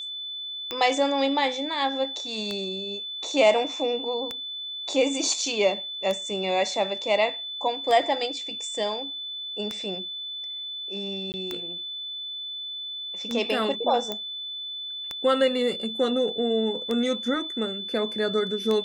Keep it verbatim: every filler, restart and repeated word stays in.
Mas eu não imaginava que que era um fungo que existia, assim, eu achava que era completamente ficção, enfim, e fiquei bem Então, curiosa. quando ele, quando o, o Neil Druckmann, que é o criador do jogo,